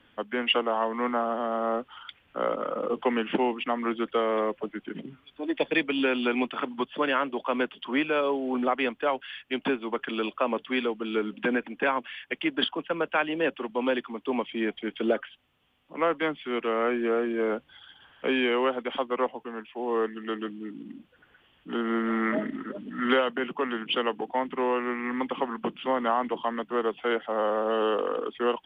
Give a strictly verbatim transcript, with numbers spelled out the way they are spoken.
bien inchallah عاونونا كوم الفو باش نعملوا ريزولتا بوزيتيف. تولي تقريبا المنتخب البوتسواني عنده قامات طويله واللاعبيه نتاعو يمتازوا بك القامه طويله وبالبدانات نتاعهم، اكيد باش تكون ثم تعليمات ربما لكم انتم في في, في اللاكس. والله بيان سور اي اي اي واحد يحضر روحه كوم الفو اللاعبين الكل اللي باش يلعبوا كونترو. المنتخب البوتسواني عنده قامه طويله صحيحه سواء